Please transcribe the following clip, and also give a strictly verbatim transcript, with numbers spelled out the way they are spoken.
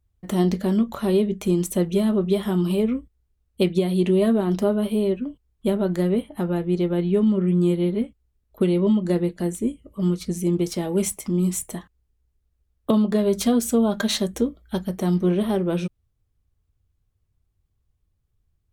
batandika n'okuhayo ebitiinisa byabo by'aha muheru ebyahirwe y'abantu abaheeru y'abagabe ababaire bari omu runyerere kureeba omugabekazi omu kizimbe kya Westminster. Omugabe Charles owa kashatu akatamburira aha rubaju